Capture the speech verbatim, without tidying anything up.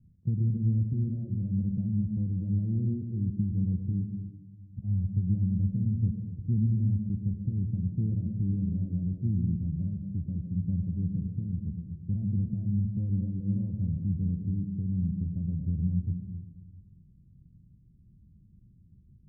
Corriere della Sera, Gran Bretagna fuori dalla U E, è il titolo che eh, seguiamo da tempo, più o meno la stessa scelta ancora per la Repubblica, Brexit al cinquantadue per cento, Gran Bretagna fuori dall'Europa, un titolo che se non sia stato aggiornato